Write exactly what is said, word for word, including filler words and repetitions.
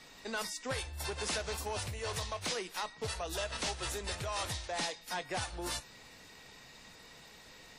And I'm straight with the seven-course meal on my plate. I put my leftovers in the dog's bag. I got moves.